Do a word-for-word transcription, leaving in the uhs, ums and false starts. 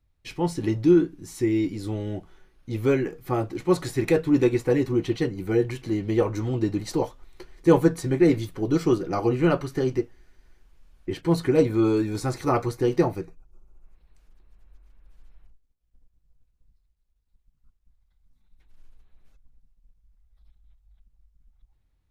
Je pense que les deux, c'est ils ont ils veulent enfin je pense que c'est le cas de tous les Dagestanais et tous les Tchétchènes, ils veulent être juste les meilleurs du monde et de l'histoire. Tu sais en fait ces mecs-là ils vivent pour deux choses, la religion et la postérité. Et je pense que là il veut il veut s'inscrire dans la postérité en fait.